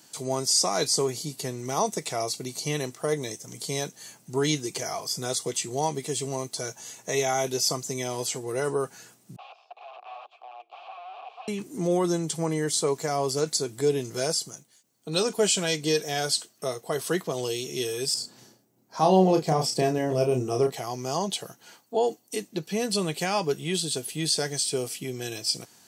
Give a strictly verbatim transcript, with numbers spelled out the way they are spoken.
to one side so he can mount the cows, but he can't impregnate them. He can't breed the cows, and that's what you want because you want to A I to something else or whatever. More than twenty or so cows, that's a good investment. Another question I get asked uh, quite frequently is, how long will a cow stand there and let another cow mount her? Well, it depends on the cow, but usually it's a few seconds to a few minutes. And